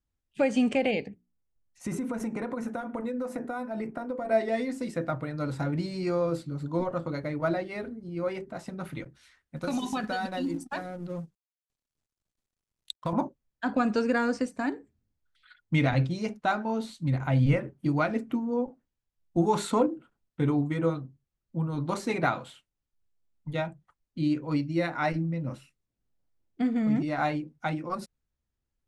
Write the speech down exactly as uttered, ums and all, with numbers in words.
Fue sin querer. Sí, sí, fue sin querer porque se estaban poniendo, se estaban alistando para ya irse y se estaban poniendo los abrigos, los gorros, porque acá igual ayer y hoy está haciendo frío. ¿Cómo a Entonces se cuántos estaban grados están? alistando. ¿Cómo? ¿A cuántos grados están? Mira, aquí estamos, mira, ayer igual estuvo, hubo sol, pero hubieron unos doce grados, ¿ya? Y hoy día hay menos. Hoy Ujú. día hay, hay once.